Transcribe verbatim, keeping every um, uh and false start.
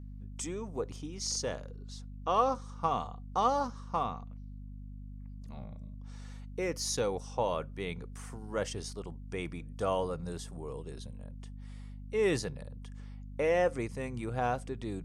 Do what he says. Uh-huh, uh-huh. Oh, it's so hard being a precious little baby doll in this world, isn't it? Isn't it? Everything you have to do